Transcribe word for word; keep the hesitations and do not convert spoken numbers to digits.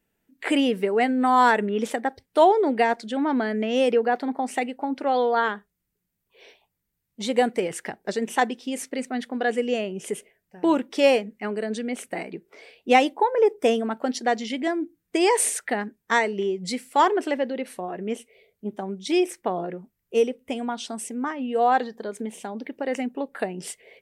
incrível, enorme. Ele se adaptou no gato de uma maneira e o gato não consegue controlar. Gigantesca. A gente sabe que isso, principalmente com brasilienses. Tá. Por quê? É um grande mistério. E aí, como ele tem uma quantidade gigantesca ali de formas leveduriformes, então, de esporo, ele tem uma chance maior de transmissão do que, por exemplo, cães.